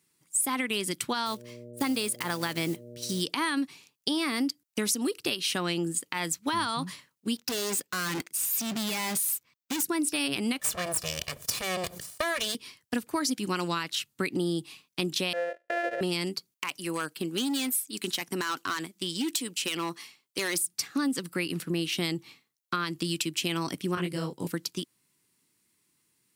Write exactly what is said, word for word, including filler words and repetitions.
Saturdays at twelve, Sundays at eleven p.m., and there's some weekday showings as well. Mm-hmm. Weekdays on C B S this Wednesday and next Wednesday at ten thirty. But of course, if you want to watch Brittany and Jay and at your convenience, you can check them out on the YouTube channel. There is tons of great information on the YouTube channel if you want to go over to the